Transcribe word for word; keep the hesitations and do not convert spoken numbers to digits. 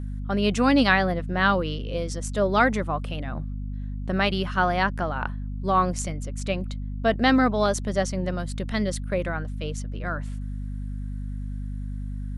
On the adjoining island of Maui is a still larger volcano, the mighty Haleakala, long since extinct, but memorable as possessing the most stupendous crater on the face of the Earth.